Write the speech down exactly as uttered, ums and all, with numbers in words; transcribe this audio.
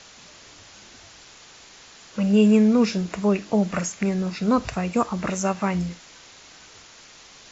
Мне не нужен твой образ, мне нужно твое образование.